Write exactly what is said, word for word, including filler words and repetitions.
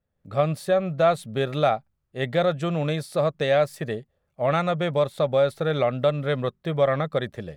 ଘନ୍‌ଶ୍ୟାମ୍ ଦାସ୍ ବିର୍ଲା ଏଗାର ଜୁନ୍ ଉଣେଇଶଶହ ତେୟାଶିରେ ଅଣାନବେ ବର୍ଷ ବୟସରେ ଲଣ୍ଡନରେ ମୃତ୍ୟୁବରଣ କରିଥିଲେ ।